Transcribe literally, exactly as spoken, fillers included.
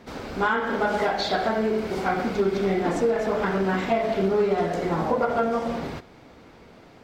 maanta marka shaqadii waxaan ku joojinaynaa sidaas waxaan naaxeerkii noo yaala inaan ku dhaqanno